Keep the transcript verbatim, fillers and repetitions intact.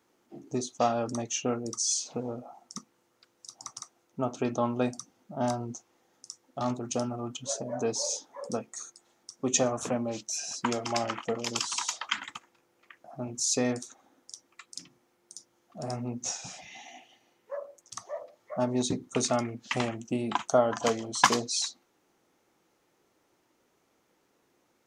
this file, make sure it's uh, not read-only, and under general just have this, like whichever frame rate your monitor is, and save. And I'm using, because I'm A M D card, I use this.